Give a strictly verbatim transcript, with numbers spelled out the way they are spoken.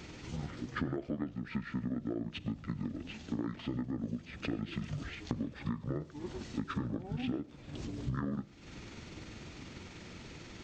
ჩვენ ახალგაზრდებს შეიძლება დავიწყდეთ კიდევაც რა იხსენებენ როგორც მწარე სიზმარს როგორც გეგმა და ჩვენ ვართ მზად მეორე